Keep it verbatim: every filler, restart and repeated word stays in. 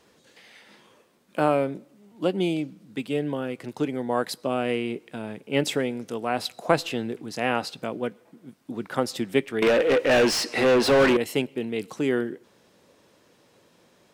Um, let me begin my concluding remarks by uh, answering the last question that was asked about what would constitute victory. As has already, I think, been made clear,